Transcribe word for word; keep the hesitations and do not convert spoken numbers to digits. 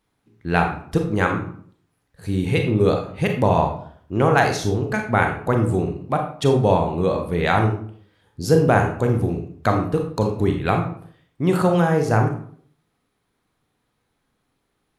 làm thức nhắm. Khi hết ngựa hết bò, nó lại xuống các bản quanh vùng bắt trâu bò ngựa về ăn. Dân bản quanh vùng căm tức con quỷ lắm, nhưng không ai dám